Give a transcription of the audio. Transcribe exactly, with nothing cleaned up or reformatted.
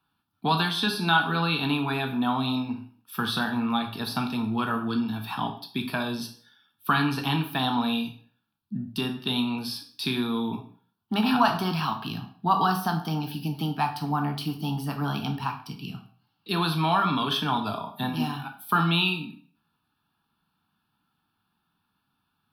Well, there's just not really any way of knowing for certain, like, if something would or wouldn't have helped, because friends and family did things to... Maybe help. What did help you? What was something, if you can think back to one or two things that really impacted you? It was more emotional, though. And yeah. for me...